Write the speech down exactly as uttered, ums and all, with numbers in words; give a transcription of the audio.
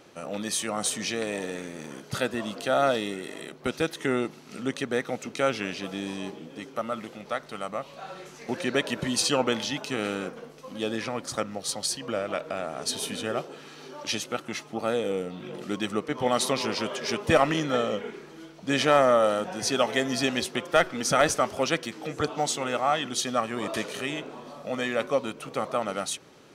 On est sur un sujet très délicat et peut-être que le Québec, en tout cas, j'ai, j'ai des, des, pas mal de contacts là-bas, au Québec et puis ici en Belgique, euh, il y a des gens extrêmement sensibles à, à, à ce sujet-là. J'espère que je pourrai euh, le développer. Pour l'instant, je, je, je termine euh, déjà euh, d'essayer d'organiser mes spectacles, mais ça reste un projet qui est complètement sur les rails. Le scénario est écrit, on a eu l'accord de tout un tas, on avait un